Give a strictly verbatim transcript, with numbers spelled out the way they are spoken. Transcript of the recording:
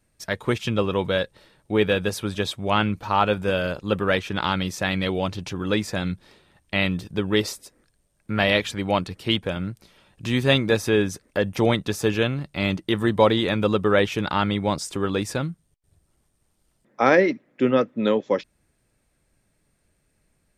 I questioned a little bit whether this was just one part of the Liberation Army saying they wanted to release him and the rest may actually want to keep him. Do you think this is a joint decision and everybody in the Liberation Army wants to release him? I do not know for sure.